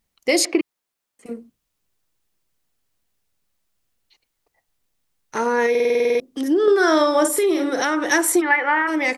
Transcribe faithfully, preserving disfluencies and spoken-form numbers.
Desde criança. Ai, não, assim, a- assim, lá, lá na minha